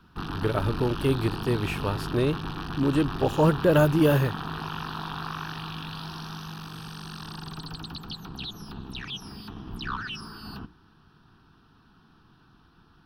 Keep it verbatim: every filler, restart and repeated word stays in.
ग्राहकों के गिरते विश्वास ने मुझे बहुत डरा दिया है।